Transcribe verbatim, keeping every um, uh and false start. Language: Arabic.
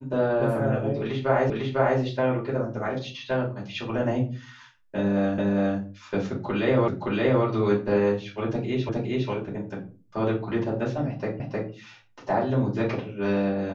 انت ده فعلا ما حقيقي. بتقوليش بقى عايز تقوليش بقى عايز اشتغل وكده، ما انت ما عرفتش تشتغل، ما في شغلانه اهي. آه، في في الكليه برضه في الكليه برضه انت شغلتك ايه شغلتك ايه شغلتك انت طالب كليه هندسه، محتاج محتاج تتعلم وتذاكر